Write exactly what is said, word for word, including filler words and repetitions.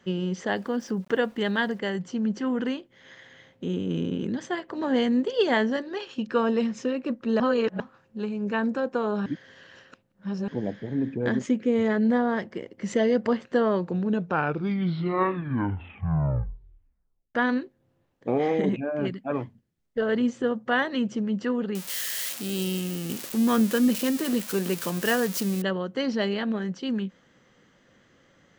y sacó su propia marca de chimichurri y no sabes cómo vendía allá en México. Les, se ve que la- les encantó a todos allá. Con la carne que hago. Así que andaba, que, que se había puesto como una parrilla y así. Pan, Oh, que ya, era claro. chorizo, pan y chimichurri. Y un montón de gente les, co- le compraba chimi, la botella, digamos, de chimi.